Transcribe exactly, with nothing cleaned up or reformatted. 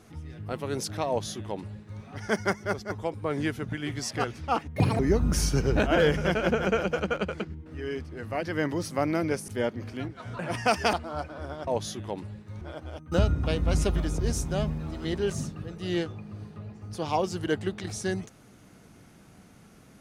einfach ins Chaos zu kommen. Das bekommt man hier für billiges Geld. Oh Jungs! Hi. Je weiter wir im Bus wandern, desto werden klingen. Auszukommen. Ne, weil, weißt du, wie das ist, ne? Die Mädels, wenn die zu Hause wieder glücklich sind,